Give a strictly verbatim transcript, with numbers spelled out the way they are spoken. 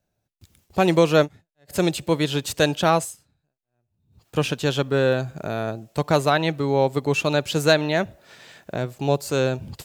Panie Boże, chcemy Ci powierzyć ten czas. Proszę Cię, żeby to kazanie było wygłoszone przeze mnie w mocy